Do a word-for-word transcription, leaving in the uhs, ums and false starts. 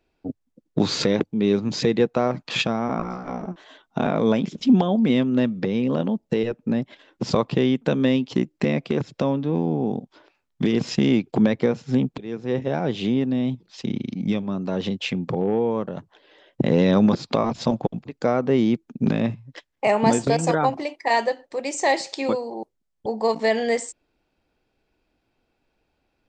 O certo mesmo seria taxar ah, lá em cima mesmo, né? Bem lá no teto, né? Só que aí também que tem a questão do ver se como é que essas empresas iam reagir, né? Se ia mandar a gente embora. É uma situação complicada aí, né? É uma Mas o situação engra... complicada, por isso eu acho que o, o governo